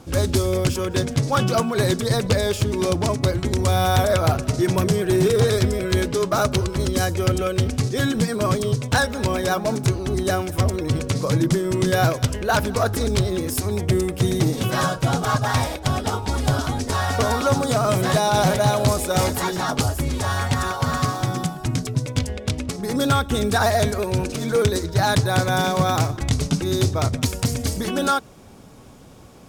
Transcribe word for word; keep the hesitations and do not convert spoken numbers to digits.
ẹjọ́ ṣọdẹ wọ́n jọ múlẹ̀ bí ẹgbẹ́ ṣù ọgbọ́n pẹ̀lú arẹwà ìmọ̀ mi rèé mi rèé tó bá kò ní àjọ lọ ní ilmi mọ̀ yín àìgbìmọ̀ ya mọ́ tó ya ń fọ́n ní kọ́lí bí ń yá o láfi bọ́tì ní Sunduki. ìgbà ọjọ́ bàbá ẹ̀tọ́ ló mú yọ̀ǹda òun ló mú yọ̀ǹda ara wọn Saoty. bímí náà kì í dá ẹ lóhùn kí ló lè já dára wa. bímí náà.